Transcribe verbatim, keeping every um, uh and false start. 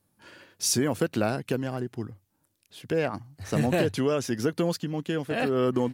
c'est en fait la caméra à l'épaule. Super, ça manquait, tu vois, c'est exactement ce qui manquait en fait euh, dans,